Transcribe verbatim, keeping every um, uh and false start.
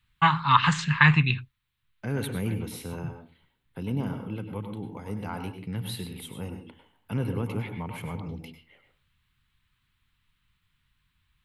احسن حياتي بيها. ايوه يا اسماعيل، بس آه، خليني اقول لك برضو واعد عليك نفس السؤال. انا دلوقتي واحد ما اعرفش ميعاد موتي.